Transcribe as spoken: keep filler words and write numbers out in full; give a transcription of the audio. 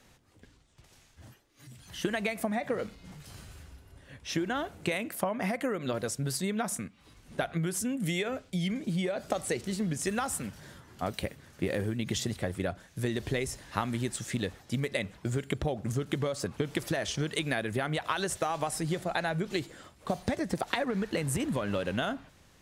Schöner Gank vom Hecarim. Schöner Gank vom Hecarim, Leute. Das müssen wir ihm lassen. Das müssen wir ihm hier tatsächlich ein bisschen lassen. Okay, wir erhöhen die Geschwindigkeit wieder. Wilde Plays haben wir hier zu viele. Die Midlane wird gepokt, wird geburstet, wird geflasht, wird ignited. Wir haben hier alles da, was wir hier von einer wirklich competitive Iron Midlane sehen wollen, Leute, ne?